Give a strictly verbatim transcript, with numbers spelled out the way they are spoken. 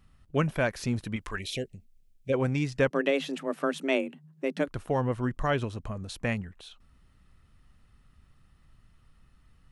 One fact seems to be pretty certain, that when these depredations were first made, they took the form of reprisals upon the Spaniards.